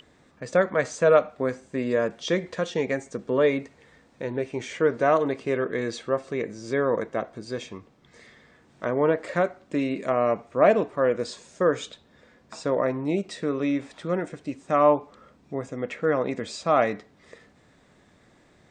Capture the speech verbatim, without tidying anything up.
I start my setup with the uh, jig touching against the blade and making sure the dial indicator is roughly at zero at that position. I want to cut the uh, bridle part of this first, so I need to leave two hundred fifty thou worth of material on either side.